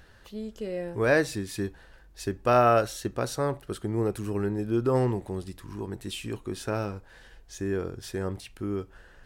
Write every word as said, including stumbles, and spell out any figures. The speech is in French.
Et euh... Ouais, c'est, c'est, c'est, pas, c'est pas simple, parce que nous, on a toujours le nez dedans, donc on se dit toujours, mais t'es sûr que ça, c'est, euh, c'est un petit peu...